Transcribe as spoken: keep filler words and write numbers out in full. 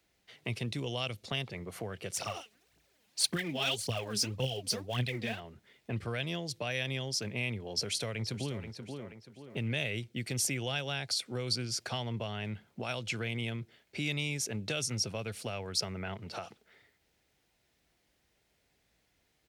and can do a lot of planting before it gets hot. Spring wildflowers and bulbs are winding down, and perennials, biennials, and annuals are starting to bloom. In May, you can see lilacs, roses, columbine, wild geranium, peonies, and dozens of other flowers on the mountaintop.